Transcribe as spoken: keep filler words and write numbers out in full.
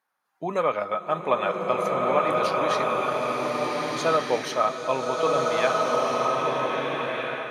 Una vegada emplenat el formulari de sol·licitud, s'ha de polsar el botó d'enviar